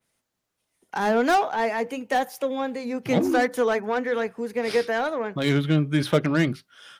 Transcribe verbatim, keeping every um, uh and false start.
I don't know. I, I think that's the one that you can start to like wonder like who's gonna get that other one. Like who's gonna get these fucking rings?